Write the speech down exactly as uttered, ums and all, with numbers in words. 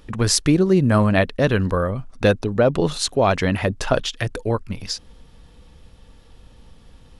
It was speedily known at Edinburgh that the rebel squadron had touched at the Orkneys.